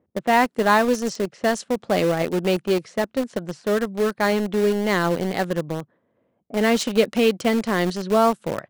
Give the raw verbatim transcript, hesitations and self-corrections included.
The fact that I was a successful playwright would make the acceptance of the sort of work I am doing now inevitable, and I should get paid ten times as well for it.